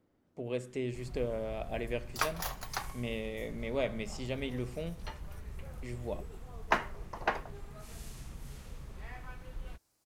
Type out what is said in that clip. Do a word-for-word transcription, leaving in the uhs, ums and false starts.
pour rester juste euh, à Leverkusen. Mais, mais ouais, mais si jamais ils le font, je vois.